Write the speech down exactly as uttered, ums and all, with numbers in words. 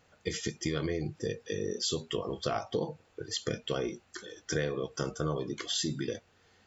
effettivamente eh, sottovalutato rispetto ai tre virgola ottantanove euro di possibile